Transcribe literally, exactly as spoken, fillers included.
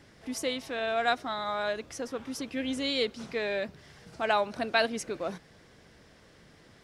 Plus safe, euh, voilà, enfin, que ça soit plus sécurisé et puis que voilà, on ne prenne pas de risques, quoi.